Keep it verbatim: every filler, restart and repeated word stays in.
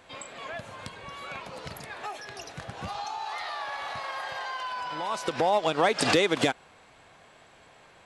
Lost the ball, went right to David.